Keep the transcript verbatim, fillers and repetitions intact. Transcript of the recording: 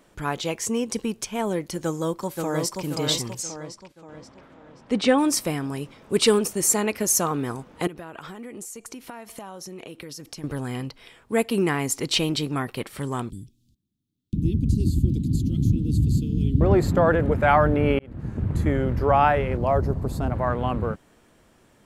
Projects need to be tailored to the local the forest local conditions. Forest, forest, forest. The Jones family, which owns the Seneca Sawmill and about one hundred sixty-five thousand acres of timberland, recognized a changing market for lumber. The impetus for the construction of this facility really started with our need to dry a larger percent of our lumber.